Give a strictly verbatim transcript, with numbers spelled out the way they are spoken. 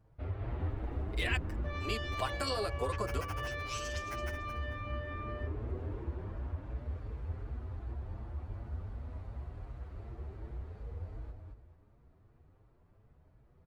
యాక్ నీ బట్టలు అలా కొరకొద్దు.